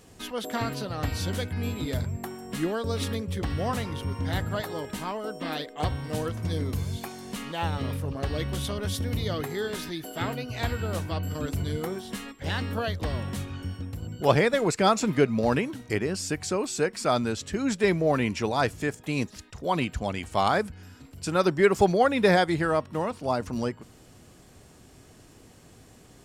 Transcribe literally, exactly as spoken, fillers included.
Wisconsin on Civic Media. You're listening to Mornings with Pat Kreitlow, powered by Up North News. Now, from our Lake Wissota studio, here is the founding editor of Up North News, Pat Kreitlow. Well, hey there, Wisconsin. Good morning. It is six oh six on this Tuesday morning, July fifteenth, twenty twenty-five. It's another beautiful morning to have you here up north, live from Lake